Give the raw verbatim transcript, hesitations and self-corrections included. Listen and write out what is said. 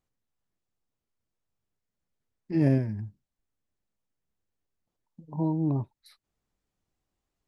ええ。本が、